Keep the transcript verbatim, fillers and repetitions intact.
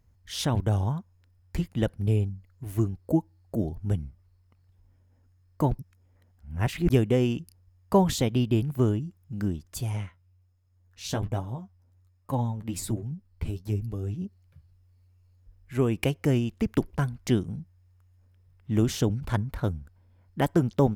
sau đó thiết lập nên vương quốc của mình. Còn giờ đây con sẽ đi đến với người cha. Sau đó con đi xuống thế giới mới. Rồi cái cây tiếp tục tăng trưởng. Lối sống thánh thần đã từng tồn